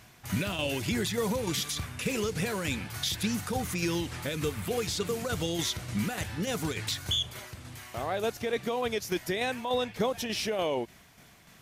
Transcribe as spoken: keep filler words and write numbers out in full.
Now, here's your hosts, Caleb Herring, Steve Cofield, and the voice of the Rebels, Matt Neverett. All right, let's get it going. It's the Dan Mullen Coaches Show.